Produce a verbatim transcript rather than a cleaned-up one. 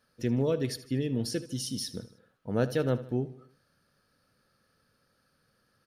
Permettez-moi d'exprimer mon scepticisme en matière d'impôts